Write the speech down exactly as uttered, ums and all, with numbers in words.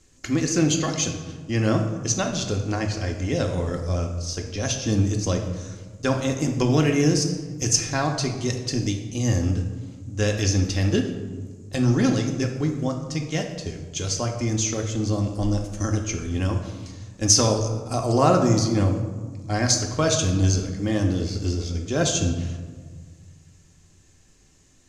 commit, it's an instruction, you know? It's not just a nice idea or a suggestion. It's like, don't, and, but what it is, it's how to get to the end that is intended and really that we want to get to, just like the instructions on, on that furniture, you know? And so a lot of these, you know, I ask the question, is it a command, is, is it a suggestion?